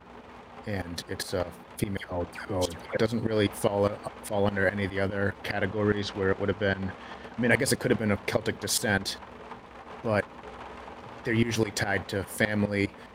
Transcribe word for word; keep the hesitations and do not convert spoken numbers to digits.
and it's a female code. It doesn't really fall fall under any of the other categories where it would have been. I mean, I guess it could have been of Celtic descent, but they're usually tied to family